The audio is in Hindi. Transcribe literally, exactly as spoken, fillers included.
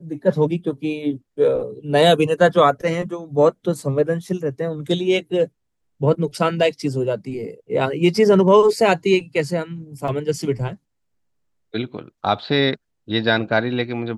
दिक्कत होगी, क्योंकि अ, नए अभिनेता जो आते हैं जो बहुत संवेदनशील रहते हैं उनके लिए एक बहुत नुकसानदायक चीज हो जाती है। या ये चीज अनुभव से आती है कि कैसे हम सामंजस्य बिठाएं। बिल्कुल। आपसे ये जानकारी लेके मुझे